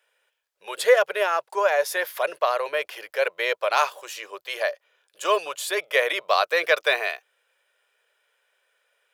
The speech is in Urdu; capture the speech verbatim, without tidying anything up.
مجھے اپنے آپ کو ایسے فن پاروں میں گھر کر بے پناہ خوشی ہوتی ہے جو مجھ سے گہری باتیں کرتے ہیں۔